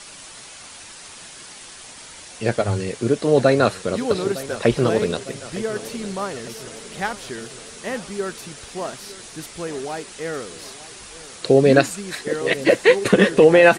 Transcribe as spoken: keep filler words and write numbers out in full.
だからね、ウルトも大ナーフ食らったし、大変なことになってる。ビーアーティー マイナス、capture and ビーアーティー plus display white arrows. 透明な透明な